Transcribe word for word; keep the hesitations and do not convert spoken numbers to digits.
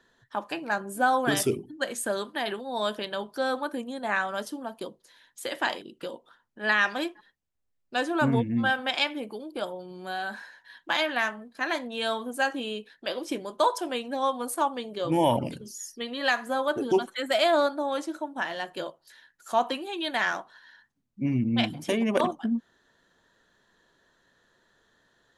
học cách làm dâu cư này, phải xử. thức dậy sớm này, đúng rồi, phải nấu cơm các thứ như nào, nói chung là kiểu sẽ phải kiểu làm ấy. Nói chung là Ừ, bố ừ. mà mẹ em thì cũng kiểu mà bạn em làm khá là nhiều, thực ra thì mẹ cũng chỉ muốn tốt cho mình thôi, muốn sau mình Đúng kiểu rồi. mình, mình đi làm dâu các Tự thứ nó túc. sẽ dễ hơn thôi, chứ không phải là kiểu khó tính hay như nào. Ừ, Mẹ ừ. cũng chỉ Thấy muốn như vậy tốt mà. cũng